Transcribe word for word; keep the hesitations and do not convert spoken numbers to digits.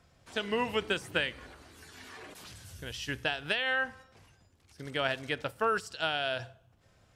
to move with this thing. Gonna shoot that there. It's gonna go ahead and get the first uh